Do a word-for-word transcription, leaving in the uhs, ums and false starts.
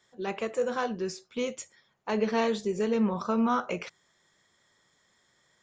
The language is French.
La cathédrale de Split agrège des éléments romains et chrétiens.